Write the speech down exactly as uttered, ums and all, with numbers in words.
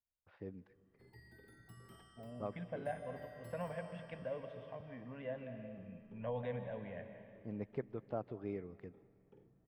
فهمتك. طب وفي الفلاح برضه، بس انا ما بحبش الكبده قوي، بس اصحابي بيقولوا لي يعني ان إن هو جامد قوي يعني. ان الكبده بتاعته غير وكده.